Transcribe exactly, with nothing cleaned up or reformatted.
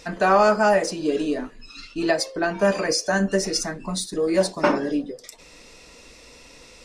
Planta baja de sillería y las plantas restantes están construidas con ladrillo.